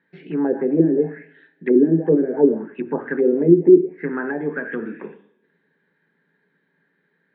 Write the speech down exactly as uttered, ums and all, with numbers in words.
y materiales del Alto Aragón y posteriormente Semanario Católico.